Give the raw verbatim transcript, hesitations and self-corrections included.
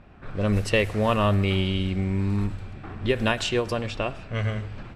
Then I'm going to take one on the... You have night shields on your stuff? Mm-hmm.